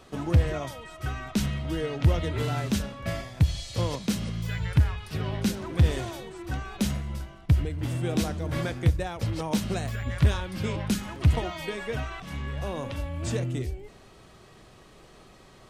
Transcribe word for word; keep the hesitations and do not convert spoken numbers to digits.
Real, real rugged life. Uh, man, make me feel like I'm mecked out and all black. You know what I mean? Coke digger. Uh, check it.